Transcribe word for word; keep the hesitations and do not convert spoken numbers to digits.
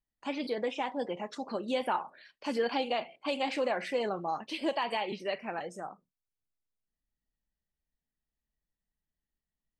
他是觉得沙特给他出口椰枣，他觉得他应该他应该收点税了吗？这个大家一直在开玩笑。